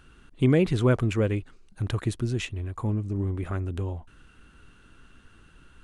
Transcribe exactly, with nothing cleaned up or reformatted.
He made his weapons ready and took his position in a corner of the room behind the door.